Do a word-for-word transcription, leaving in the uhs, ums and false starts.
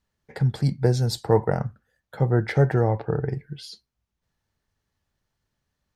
The Complete Business Program covered charter operators.